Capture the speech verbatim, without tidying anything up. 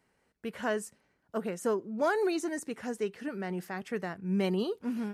Because, okay, so one reason is because they couldn't manufacture that many. Mm-hmm.